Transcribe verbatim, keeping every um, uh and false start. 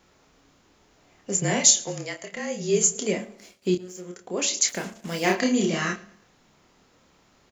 Знаешь, у меня такая есть ли. Ее зовут кошечка моя Камиля.